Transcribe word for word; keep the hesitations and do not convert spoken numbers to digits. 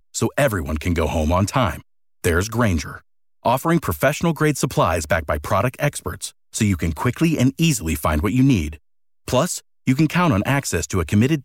so everyone can go home on time. There's Grainger, offering professional-grade supplies backed by product experts so you can quickly and easily find what you need. Plus, you can count on access to a committed